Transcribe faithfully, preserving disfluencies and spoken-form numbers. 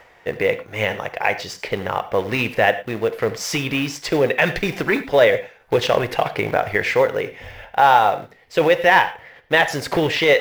and be like, man, like, I just cannot believe that we went from C Ds to an M P three player, which I'll be talking about here shortly. Um, so with that, Mattson's cool shit.